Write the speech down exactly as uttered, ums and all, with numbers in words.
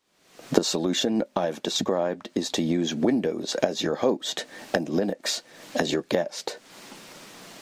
The solution I've described is to use Windows as your host and Linux as your guest.